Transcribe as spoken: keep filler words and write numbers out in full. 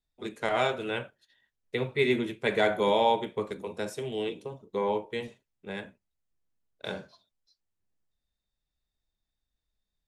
complicado, né? Tem o perigo de pegar golpe, porque acontece muito golpe, né? É.